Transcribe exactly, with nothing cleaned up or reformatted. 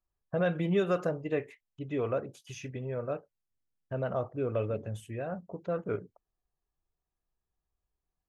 Hemen biniyor zaten, direkt gidiyorlar. İki kişi biniyorlar. Hemen atlıyorlar zaten suya. Kurtarıyor.